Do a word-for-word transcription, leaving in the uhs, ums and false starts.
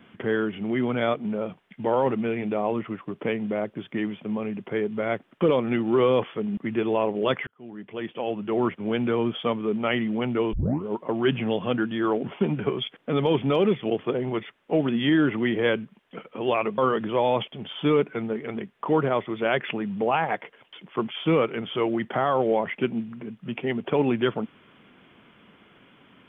repairs, and we went out and uh, borrowed a million dollars, which we're paying back. This gave us the money to pay it back. Put on a new roof, and we did a lot of electrical, replaced all the doors and windows. Some of the ninety windows were original hundred-year-old windows. And the most noticeable thing was over the years we had a lot of our exhaust and soot, and the, and the courthouse was actually black from soot, and so we power washed it, and it became a totally different